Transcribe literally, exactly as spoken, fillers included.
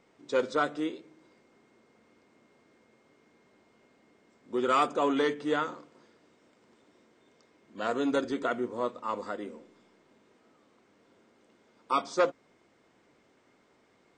चर्चा की, गुजरात का उल्लेख किया। मैं हरविंदर जी का भी बहुत आभारी हूं। आप सब